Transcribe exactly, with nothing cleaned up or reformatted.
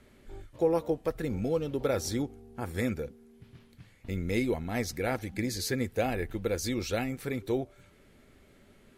coloca o patrimônio do Brasil à venda. Em meio à mais grave crise sanitária que o Brasil já enfrentou,